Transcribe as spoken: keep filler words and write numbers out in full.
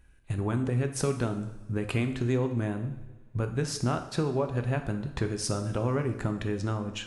And when they had so done, they came to the old man, but this not till what had happened to his son had already come to his knowledge.